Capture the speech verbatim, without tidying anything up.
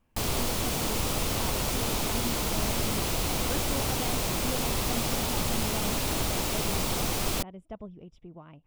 That is W H B Y.